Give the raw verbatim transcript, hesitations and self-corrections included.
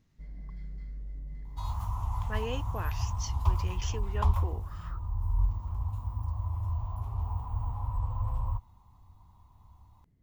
Mae ei gwallt wedi ei lliwio'n goch.